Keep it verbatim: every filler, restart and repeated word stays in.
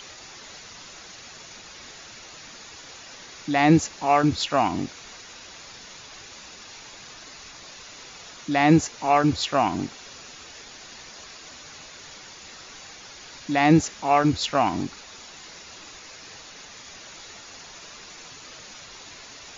Lance Armstrong. Lance Armstrong. Lance Armstrong.